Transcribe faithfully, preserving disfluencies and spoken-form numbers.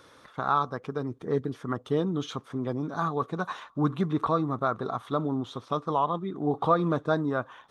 في قعدة كده نتقابل في مكان نشرب فنجانين قهوة كده، وتجيب لي قائمة بقى بالأفلام والمسلسلات العربي، وقائمة تانية